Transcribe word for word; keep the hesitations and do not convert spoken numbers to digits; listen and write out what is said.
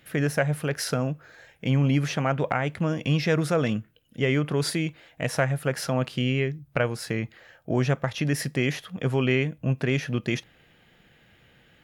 fez essa reflexão em um livro chamado Eichmann em Jerusalém. E aí eu trouxe essa reflexão aqui para você. Hoje, a partir desse texto, eu vou ler um trecho do texto.